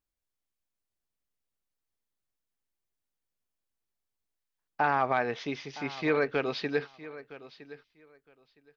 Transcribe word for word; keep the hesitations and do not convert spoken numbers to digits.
Ah, vale, sí, sí, sí, sí, recuerdo, sí, le-